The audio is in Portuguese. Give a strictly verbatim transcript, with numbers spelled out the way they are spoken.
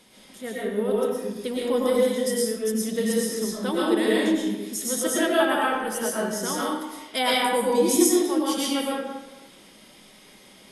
Criador tem um poder de decepção tão grande que, se você preparar para prestar atenção, é a cobiça que motiva